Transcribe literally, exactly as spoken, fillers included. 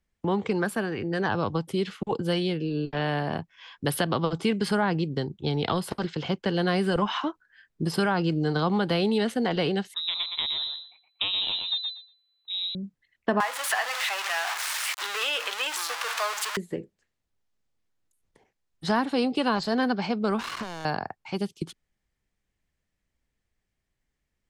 ممكن مثلا ان انا ابقى بطير فوق زي ال بس ابقى بطير بسرعة جدا، يعني اوصل في الحتة اللي انا عايزة اروحها بسرعة جدا، غمض عيني مثلا الاقي نفسي. طب عايزة أسألك حاجة، ليه ليه السوبر باور دي بالذات؟ مش عارفة، يمكن عشان انا بحب اروح آه، حتت كتير.